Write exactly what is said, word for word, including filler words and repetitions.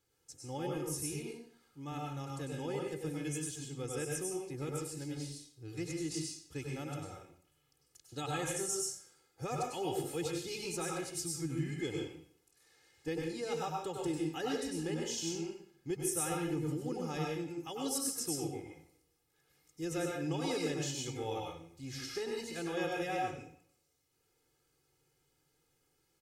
neun und zehn, mal nach der neuen evangelistischen Übersetzung, die hört sich nämlich richtig prägnant an. Da heißt es, hört auf, euch gegenseitig zu belügen, denn ihr habt doch den alten Menschen mit seinen Gewohnheiten ausgezogen. Ihr seid neue Menschen geworden, die ständig erneuert werden.